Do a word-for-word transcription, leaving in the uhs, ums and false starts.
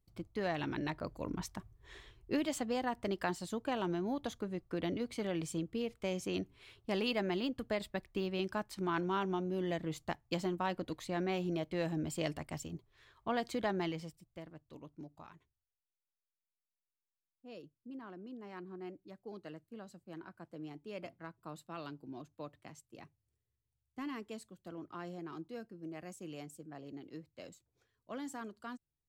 työelämän näkökulmasta. Yhdessä vieraitteni kanssa sukellamme muutoskyvykkyyden yksilöllisiin piirteisiin ja liidämme lintuperspektiiviin katsomaan maailman myllerrystä ja sen vaikutuksia meihin ja työhömme sieltä käsin. Olet sydämellisesti tervetullut mukaan. Hei, minä olen Minna Janhonen ja kuuntelet Filosofian Akatemian Tiede, rakkaus, vallankumous podcastia. Tänään keskustelun aiheena on työkyvyn ja resilienssin välinen yhteys. Olen saanut kans-